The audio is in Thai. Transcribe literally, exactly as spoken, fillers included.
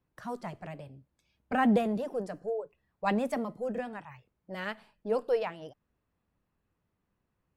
เข้าใจประเด็นประเด็นที่คุณจะพูดวันนี้จะมาพูดเรื่องอะไรนะยกตัวอย่างอีก